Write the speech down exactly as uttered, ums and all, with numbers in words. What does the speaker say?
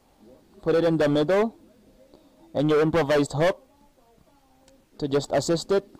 put it in the middle, and your improvised hook to just assist it.